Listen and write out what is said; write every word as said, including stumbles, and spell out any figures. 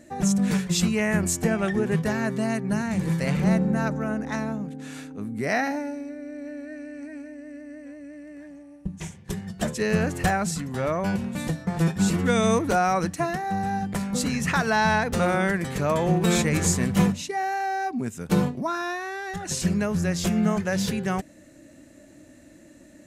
She and Stella would have died that night if they had not run out of gas. That's just how she rolls. She rolls all the time. She's hot like burning coal, chasing shine with a wine. She knows that you know that she don't.